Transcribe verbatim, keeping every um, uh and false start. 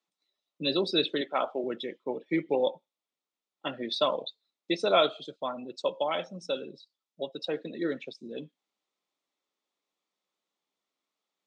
And there's also this really powerful widget called Who Bought and Who Sold. This allows you to find the top buyers and sellers of the token that you're interested in,